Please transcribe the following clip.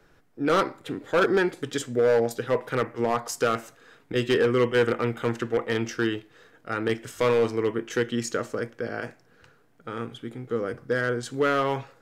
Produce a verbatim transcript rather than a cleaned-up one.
not compartment, but just walls to help kind of block stuff, make it a little bit of an uncomfortable entry, uh, make the funnels a little bit tricky, stuff like that. Um, so we can go like that as well.